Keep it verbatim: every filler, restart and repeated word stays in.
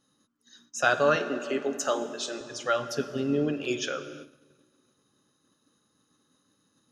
Satellite and cable television is relatively new in Asia.